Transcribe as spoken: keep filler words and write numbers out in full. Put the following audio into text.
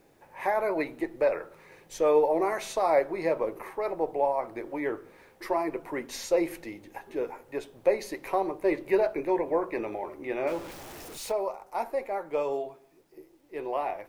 How do we get better? So on our site, we have an incredible blog that we are trying to preach safety, just basic common things. Get up and go to work in the morning, you know? So I think our goal in life